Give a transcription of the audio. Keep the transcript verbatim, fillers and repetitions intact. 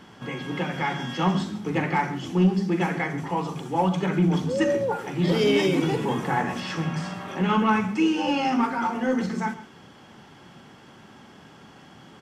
We got a guy who jumps, we got a guy who swings, we got a guy who crawls up the walls. You gotta be more specific. And he's like, looking for a guy that shrinks. And I'm like, damn, I got all nervous because I